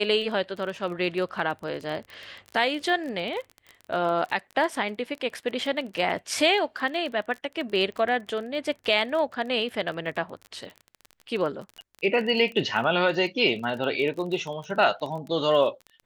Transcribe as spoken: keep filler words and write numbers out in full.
এলেই হয়তো ধরো সব রেডিও খারাপ হয়ে যায়। তাই জন্যে একটা সায়েন্টিফিক এক্সপেডিশনে গেছে ওখানে এই ব্যাপারটাকে বের করার জন্যে যে কেন ওখানে এই ফেনোমেনাটা হচ্ছে। কি বলো? এটা দিলে একটু ঝামেলা হয়ে যায় কি, মানে ধরো এরকম যে সমস্যাটা, তখন তো ধরো